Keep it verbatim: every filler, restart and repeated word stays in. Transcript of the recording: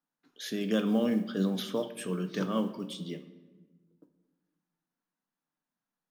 C'est également une présence forte sur le terrain au quotidien.